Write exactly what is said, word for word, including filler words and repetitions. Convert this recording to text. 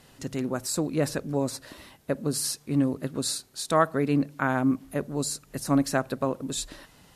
to deal with. So yes, it was, it was, you know, it was stark reading. Um, it was, it's unacceptable. It was